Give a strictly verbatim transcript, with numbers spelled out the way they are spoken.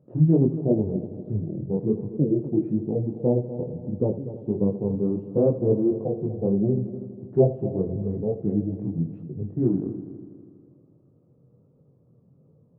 Three hours holidays per single, but let the fourth, which is on the south side, be doubled, so that when there is bad weather accompanied by wind, the drops of rain may not be able to reach the interior.